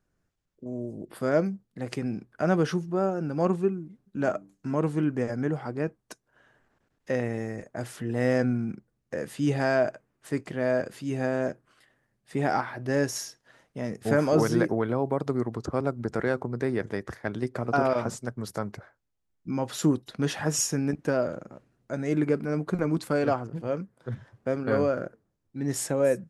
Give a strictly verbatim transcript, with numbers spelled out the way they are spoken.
وفاهم. لكن انا بشوف بقى ان مارفل، لا مارفل بيعملوا حاجات، آه، افلام، آه، فيها فكرة، فيها فيها احداث، يعني فاهم وف- واللي قصدي. واللي هو برضه بيربطها لك بطريقة كوميدية اللي تخليك على طول آه حاسس انك مستمتع. مبسوط، مش حاسس ان انت، انا ايه اللي جابني، انا ممكن اموت في اي لحظة، فاهم. فاهم اللي فاهم. هو من السواد.